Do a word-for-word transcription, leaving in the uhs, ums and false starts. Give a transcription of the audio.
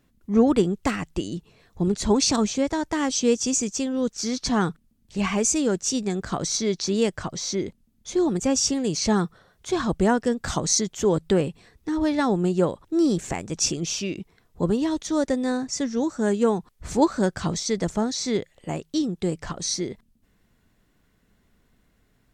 如临大敌。我们从小学到大学，即使进入职场，也还是有技能考试、职业考试，所以我们在心理上最好不要跟考试作对，那会让我们有逆反的情绪。我们要做的呢，是如何用符合考试的方式来应对考试。